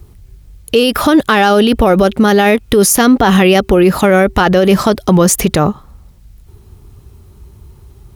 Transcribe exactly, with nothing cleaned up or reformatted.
এইখন আৰাৱলী পৰ্বতমালাৰ তোছাম পাহাৰীয়া পৰিসৰৰ পাদদেশত অৱস্থিত।